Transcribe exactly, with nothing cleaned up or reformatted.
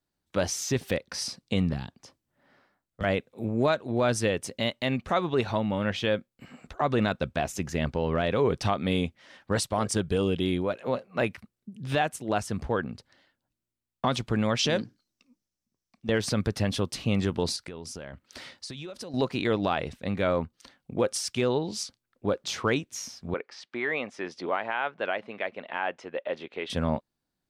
specifics in that, right? What was it? And, and probably home ownership, probably not the best example, right? Oh, it taught me responsibility. What, what like, that's less important. Entrepreneurship, mm. there's some potential tangible skills there. So you have to look at your life and go, what skills, what traits, what experiences do I have that I think I can add to the educational